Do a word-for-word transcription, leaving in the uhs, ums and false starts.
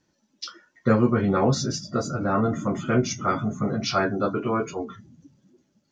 Darüber hinaus ist das Erlernen von Fremdsprachen von entscheidender Bedeutung.